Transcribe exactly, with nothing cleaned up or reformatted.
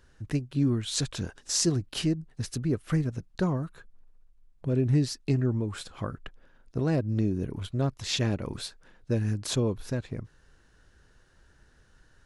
and think you are such a silly kid as to be afraid of the dark." But in his innermost heart the lad knew that it was not the shadows that had so upset him.